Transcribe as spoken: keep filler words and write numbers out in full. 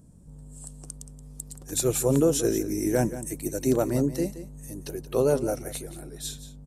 Esos fondos se dividirán equitativamente entre todas las regionales.